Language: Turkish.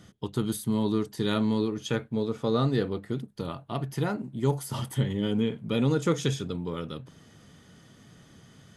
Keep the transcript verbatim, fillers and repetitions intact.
Otobüs mü olur, tren mi olur, uçak mı olur falan diye bakıyorduk da. Abi tren yok zaten yani. Ben ona çok şaşırdım bu arada.